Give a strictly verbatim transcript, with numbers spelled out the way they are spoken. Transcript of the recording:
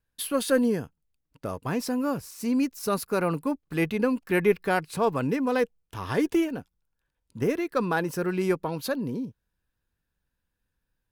विश्वसनीय! तपाईँसँग सीमित संस्करणको प्लेटिनम क्रेडिट कार्ड छ भन्ने मलाई थाहै थिएन। धेरै कम मानिसहरूले यो पाउँछन् नि।